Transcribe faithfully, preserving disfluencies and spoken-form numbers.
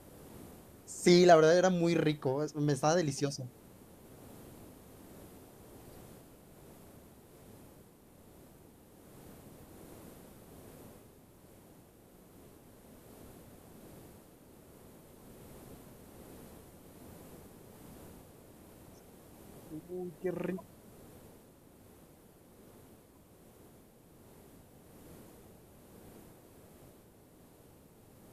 Sí, la verdad era muy rico, es- me estaba delicioso. Uy, qué rico.